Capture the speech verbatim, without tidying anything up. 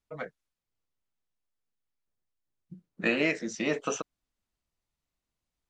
Sí, sí, sí, estos